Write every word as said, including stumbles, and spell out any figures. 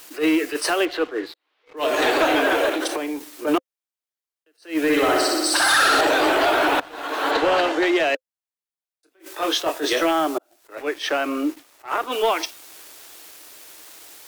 The, the Teletubbies. Right, can you explain? Not a T V licence. Well, yeah, it's a big post office yeah. drama, right. which um, I haven't watched.